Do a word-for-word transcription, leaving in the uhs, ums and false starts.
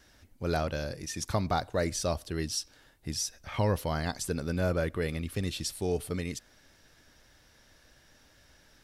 Well, Lauda, it's his comeback race after his his horrifying accident at the Nürburgring, and he finishes fourth. I mean, it's